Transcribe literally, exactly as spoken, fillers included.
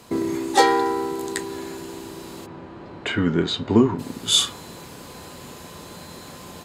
to this blues.